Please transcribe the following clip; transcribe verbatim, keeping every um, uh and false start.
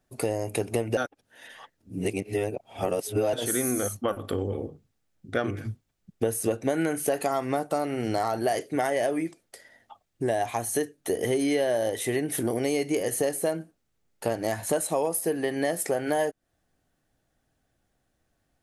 ك- كانت جامدة. لكن خلاص بقى شيرين بس. برضو جامدة. بس بتمنى انساك عامة. علقت معايا قوي. لا، حسيت هي شيرين في الأغنية دي أساسا كان إحساسها واصل للناس لأنها